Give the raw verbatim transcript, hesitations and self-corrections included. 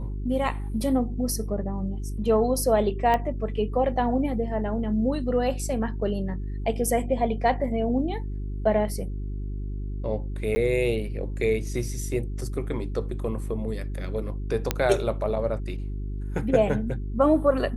Mira, yo no uso corta uñas. Yo uso alicate porque corta uñas deja la uña muy gruesa y masculina. Hay que usar estos alicates de uña para hacer. Ok, ok, sí, sí, sí. Entonces creo que mi tópico no fue muy acá. Bueno, te toca la palabra a ti. Bien, vamos por la,